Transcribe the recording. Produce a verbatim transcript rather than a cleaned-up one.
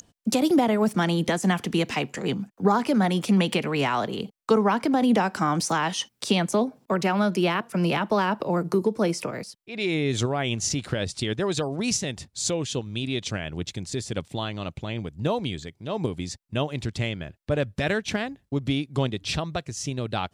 Getting better with money doesn't have to be a pipe dream. Rocket Money can make it a reality. Go to rocketmoney.com slash cancel or download the app from the Apple app or Google Play stores. It is Ryan Seacrest here. There was a recent social media trend which consisted of flying on a plane with no music, no movies, no entertainment. But a better trend would be going to chumba casino dot